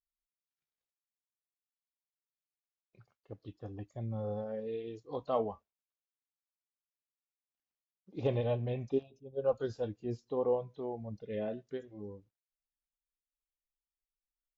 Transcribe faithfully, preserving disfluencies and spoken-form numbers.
Capital de Canadá es Ottawa. Y generalmente tienden a pensar que es Toronto o Montreal, pero